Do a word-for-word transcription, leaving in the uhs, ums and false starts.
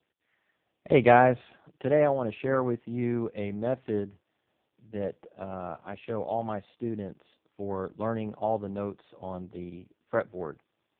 Hey guys, today I want to share with you a method that uh, I show all my students for learning all the notes on the fretboard.